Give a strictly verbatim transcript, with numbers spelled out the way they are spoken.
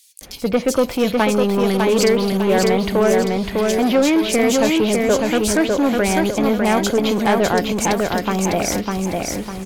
the difficulty of finding women leaders to be our mentors, and Joanne shares how she has built her personal brand and is now coaching other architects to find theirs.